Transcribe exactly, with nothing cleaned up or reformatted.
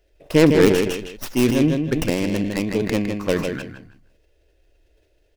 Cambridge, Stephen became an Anglican clergyman.